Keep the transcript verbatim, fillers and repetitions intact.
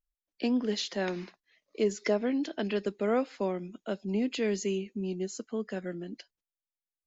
Englishtown is governed under the Borough form of New Jersey municipal government.